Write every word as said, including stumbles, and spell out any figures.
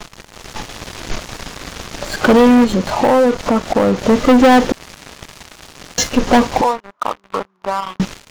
скрежет, холод такой, то это я такой, ну как бы да.